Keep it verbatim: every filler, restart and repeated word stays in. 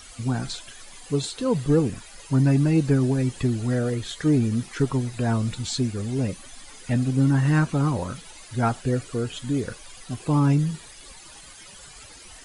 west was still brilliant when they made their way to where a stream trickled down to Cedar Lake, and within a half hour got their first deer, a fine